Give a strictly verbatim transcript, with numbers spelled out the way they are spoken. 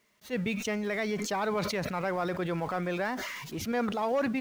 से big change लगा ये चार वर्षीय स्नातक वाले को जो मौका मिल रहा है, इसमें मतलब और भी